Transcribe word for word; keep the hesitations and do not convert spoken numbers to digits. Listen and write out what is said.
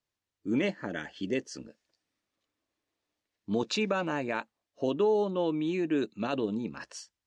梅原秀次。持ち花や歩道の見ゆる窓に待つ。